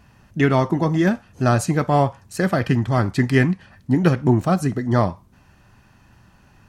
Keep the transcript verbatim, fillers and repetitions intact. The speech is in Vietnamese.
Điều đó cũng có nghĩa là Singapore sẽ phải thỉnh thoảng chứng kiến những đợt bùng phát dịch bệnh nhỏ.